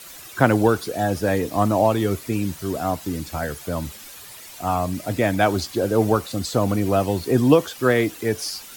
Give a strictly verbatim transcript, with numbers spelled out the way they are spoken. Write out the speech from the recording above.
kind of works as a an audio theme throughout the entire film. Um, again, that was that works on so many levels. It looks great. It's